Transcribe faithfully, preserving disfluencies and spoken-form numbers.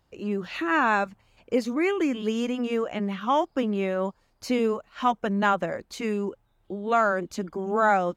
you have is really leading you and helping you to help another, to learn, to grow,